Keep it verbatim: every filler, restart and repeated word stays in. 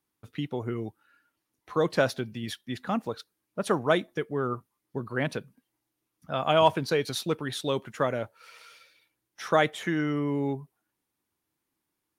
of people who protested these these conflicts. That's a right that we're we're granted. Uh, I often say it's a slippery slope to try to try to